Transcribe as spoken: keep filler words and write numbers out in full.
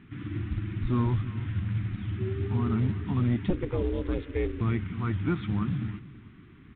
So on a, on a typical multi-speed bike like this one,